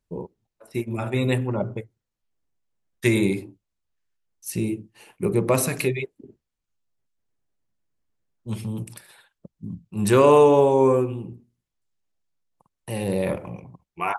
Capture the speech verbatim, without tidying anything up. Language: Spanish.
O- Sí, más bien es una pena. Sí, sí. Lo que pasa es que vi- ujú. Yo, eh,